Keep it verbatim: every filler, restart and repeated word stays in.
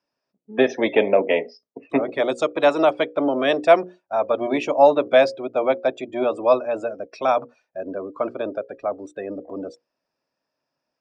This weekend, no games. Okay, let's hope it doesn't affect the momentum, uh, but we wish you all the best with the work that you do as well as uh, the club, and uh, we're confident that the club will stay in the Bundesliga.